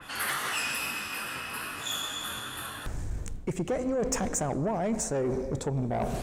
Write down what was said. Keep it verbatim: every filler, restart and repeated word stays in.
If you get your attacks out wide, so we're talking about